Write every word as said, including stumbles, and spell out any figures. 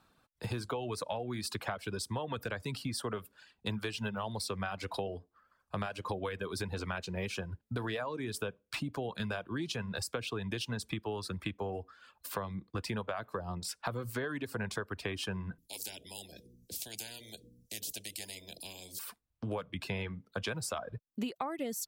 his goal was always to capture this moment that I think he sort of envisioned in almost a magical a magical way that was in his imagination. The reality is that people in that region, especially indigenous peoples and people from Latino backgrounds, have a very different interpretation of that moment. For them, it's the beginning of what became a genocide. The artist